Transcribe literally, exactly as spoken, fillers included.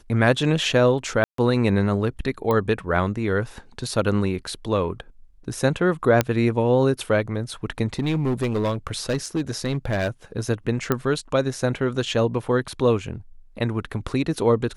Imagine a shell traveling in an elliptic orbit round the Earth to suddenly explode. The center of gravity of all its fragments would continue moving along precisely the same path as had been traversed by the center of the shell before explosion, and would complete its orbit